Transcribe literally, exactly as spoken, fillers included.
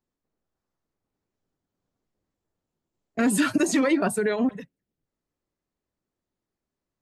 あ、そう、私も今それを思い出